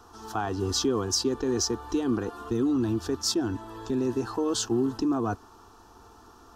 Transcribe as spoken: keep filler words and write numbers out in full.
Falleció el siete de septiembre de una infección que le dejó su última batalla.